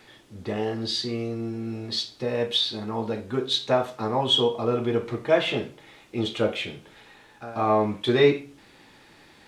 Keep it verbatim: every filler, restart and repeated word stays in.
dancing steps and all that good stuff, and also a little bit of percussion instruction. Um, today